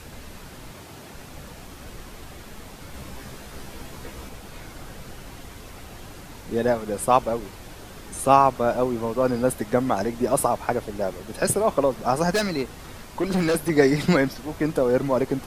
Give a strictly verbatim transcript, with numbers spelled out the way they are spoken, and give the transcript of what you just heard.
يا لهوي ده صعب قوي. صعبة قوي موضوع ان الناس تتجمع عليك، دي اصعب حاجة في اللعبة. بتحس ان هو خلاص اصل هتعمل ايه؟ كل الناس دي جايين ويمسكوك انت ويرموا عليك انت